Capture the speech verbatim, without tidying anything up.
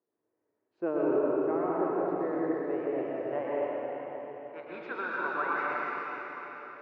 So, Jonathan's experience today as today, in each of those relations,